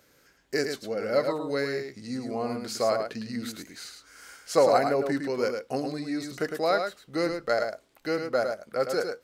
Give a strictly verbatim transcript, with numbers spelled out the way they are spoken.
It's whatever way you want to decide to use these. So I know people that only use the pick flags. Good, bad. Good, bad. That's it.